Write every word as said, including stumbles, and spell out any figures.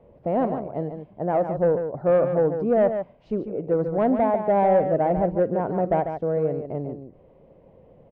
family, and and that was the whole her whole deal. She there was one bad guy that I had written out in my backstory, and and